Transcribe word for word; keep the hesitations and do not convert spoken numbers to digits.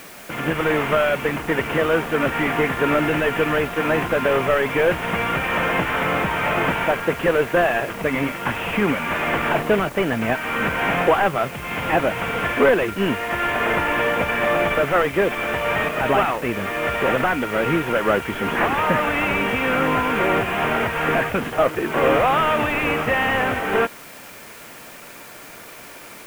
People who've uh, been to see the Killers, done a few gigs in London they've done recently, said they were very good. That's the Killers there, singing A Human. I've still not seen them yet. Whatever? Ever. Really? Mm. They're very good. I'd like well, to see them. Yeah, the band of he's a bit ropey sometimes. Sorry.